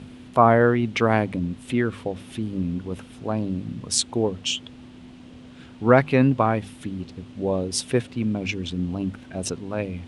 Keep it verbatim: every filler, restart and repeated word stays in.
Fiery dragon, fearful fiend, with flame was scorched. Reckoned by feet, it was fifty measures in length as it lay.